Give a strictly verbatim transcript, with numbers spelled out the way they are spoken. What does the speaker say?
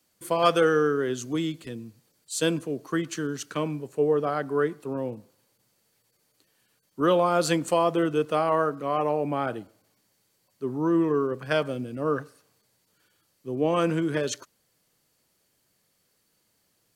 Father, as weak and sinful creatures come before thy great throne, realizing, Father, that thou art God Almighty, the ruler of heaven and earth, the one who has